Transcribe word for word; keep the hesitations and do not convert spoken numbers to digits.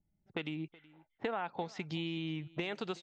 pra ele, sei lá, conseguir, dentro das